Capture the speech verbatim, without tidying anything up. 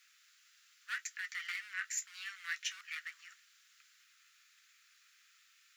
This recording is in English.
What are the landmarks near Machang Avenue?